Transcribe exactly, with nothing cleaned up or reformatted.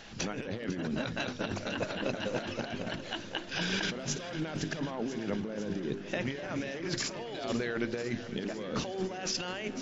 Not the heavy one. But I started not to come out with it. I'm glad I did. Heck yeah, man. It was cold out there today. It was cold last night.